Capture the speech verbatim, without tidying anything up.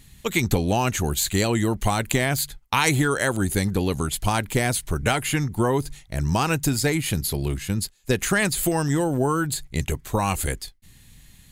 Looking to launch or scale your podcast? I Hear Everything delivers podcast production, growth, and monetization solutions that transform your words into profit.